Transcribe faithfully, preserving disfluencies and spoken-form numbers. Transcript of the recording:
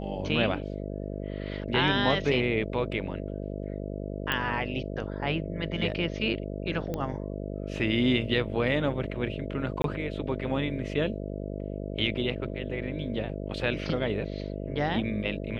sí. nuevas. Y hay ah, un mod sí. de Pokémon. Ah, listo. Ahí me tienes yeah. que decir y lo jugamos. Sí, y es bueno porque, por ejemplo, uno escoge su Pokémon inicial y yo quería escoger el de Greninja, o sea, el Frogaider. ¿Ya? Y me, y me